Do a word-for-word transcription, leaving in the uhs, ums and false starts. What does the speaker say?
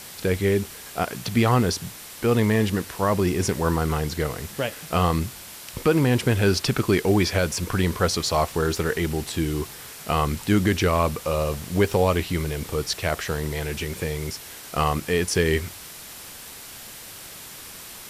decade. Uh, to be honest, building management probably isn't where my mind's going. Right. Um, building management has typically always had some pretty impressive softwares that are able to um, do a good job of, with a lot of human inputs, capturing, managing things. Um, it's a